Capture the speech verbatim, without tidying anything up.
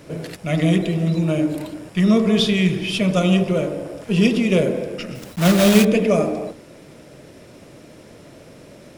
နိုင်ငံရေးတည်ငြိမ်မှုနဲ့ဒီမိုကရေစီရှင်သန်ရေးအတွက်အရေးကြီးတဲ့နိုင်ငံရေးတက်ကြွ